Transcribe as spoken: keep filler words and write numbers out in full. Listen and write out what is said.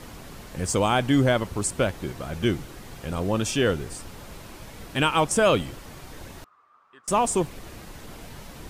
And so I do have a perspective. I do. And I want to share this. And I'll tell you, it's also